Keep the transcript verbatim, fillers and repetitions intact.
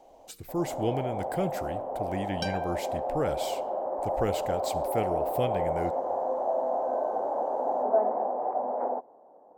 was the first woman in the country to lead a university press. The press got some federal funding in those